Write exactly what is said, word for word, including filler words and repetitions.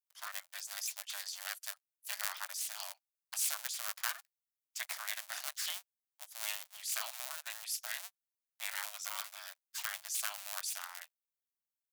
kind of business, which is you have to figure out how to sell a service or a product to create a balance sheet. Hopefully you sell more than you spend. And I was on the trying to sell more side.